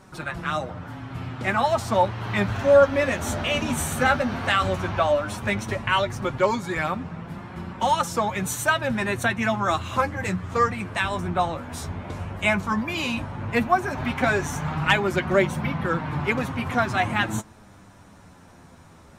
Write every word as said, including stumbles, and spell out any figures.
an hour. And also, in four minutes, eighty-seven thousand dollars, thanks to Alex Madosium. Also, in seven minutes, I did over one hundred thirty thousand dollars. And for me, it wasn't because I was a great speaker, it was because I had